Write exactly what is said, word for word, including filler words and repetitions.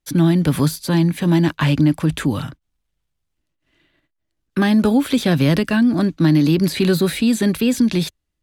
neuen Bewusstsein für meine eigene Kultur. Mein beruflicher Werdegang und meine Lebensphilosophie sind wesentlich